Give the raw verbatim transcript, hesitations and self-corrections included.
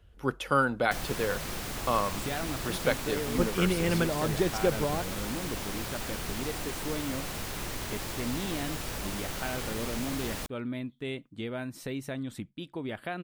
return back to their um, respective but universes. Inanimate objects get brought. Pudiste perseguir este sueño que tenían y viajar alrededor del mundo, y actualmente llevan seis años y pico viajando.